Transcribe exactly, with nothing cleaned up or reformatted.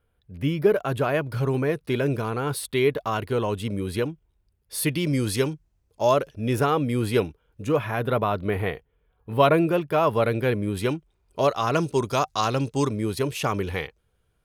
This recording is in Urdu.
دیگر عجائب گھروں میں Telangana state archaeology museum, city museum اور نظام میوزیم جو حیدرآباد میں ہیں، ورنگل کا ورنگل میوزیم اور عالم پور کا عالم پور میوزیم شامل ہیں۔